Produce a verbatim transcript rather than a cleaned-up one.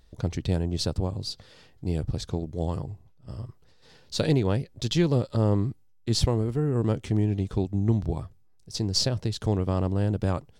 country town in New South Wales near a place called Wyong. Um, so anyway, Djula um, is from a very remote community called Numbwa. It's in the southeast corner of Arnhem Land, about